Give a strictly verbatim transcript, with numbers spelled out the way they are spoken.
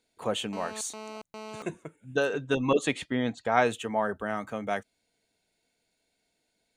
question marks. the the most experienced guy is Jamari Brown coming back.